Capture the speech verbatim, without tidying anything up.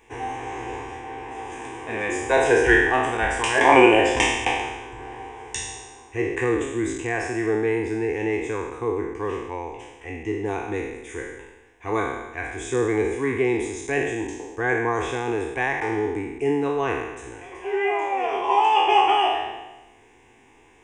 Anyways, that's history. On to the next one, right? On to the next one. Head coach Bruce Cassidy remains in the N H L COVID protocol and did not make the trip. However, after serving a three-game suspension, Brad Marchand is back and will be in the lineup tonight.